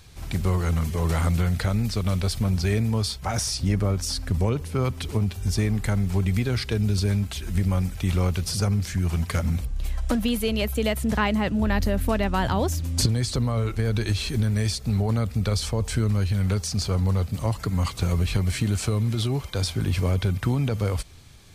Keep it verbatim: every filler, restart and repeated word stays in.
die Bürgerinnen und Bürger handeln kann, sondern dass man sehen muss, was jeweils gewollt wird und sehen kann, wo die Widerstände sind, wie man die Leute zusammenführen kann. Und wie sehen jetzt die letzten dreieinhalb Monate vor der Wahl aus? Zunächst einmal werde ich in den nächsten Monaten das fortführen, was ich in den letzten zwei Monaten auch gemacht habe. Ich habe viele Firmen besucht, das will ich weiterhin tun, dabei auch